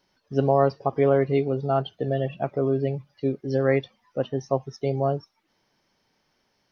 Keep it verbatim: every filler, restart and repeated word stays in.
Zamora's popularity was not diminished after losing to Zarate, but his self-esteem was.